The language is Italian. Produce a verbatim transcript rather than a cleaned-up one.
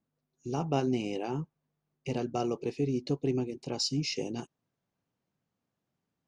La balnera era il ballo preferito prima che entrasse in scena